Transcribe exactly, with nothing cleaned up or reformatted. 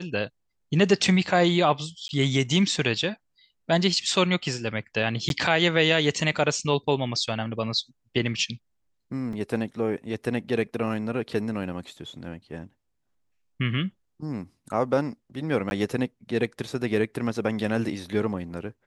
de yine de tüm hikayeyi abz- ye- yediğim sürece bence hiçbir sorun yok izlemekte. Yani hikaye veya yetenek arasında olup olmaması önemli bana benim için. Hmm, yetenekli oy- yetenek gerektiren oyunları kendin oynamak istiyorsun demek yani. Hı hı. Hmm. Abi ben bilmiyorum ya, yetenek gerektirse de gerektirmese ben genelde izliyorum oyunları.